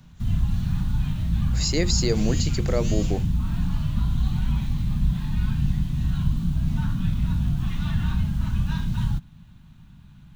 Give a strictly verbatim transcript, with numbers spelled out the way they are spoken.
все все мультики про бубу.